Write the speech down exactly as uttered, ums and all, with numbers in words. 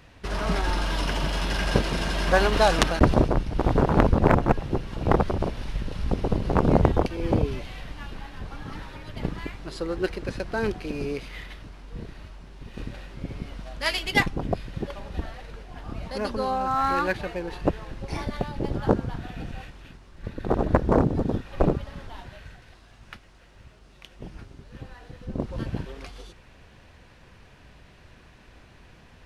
Dalam-dalam pa. Okay. Nasulod na kita sa tangki. Dali, diga. Dali ko. Relax sa relax.